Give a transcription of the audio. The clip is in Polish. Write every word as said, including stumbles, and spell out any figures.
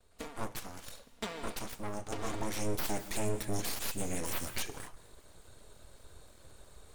Oczach, oczach małego barbarzyńca piękność nie zaznaczyła.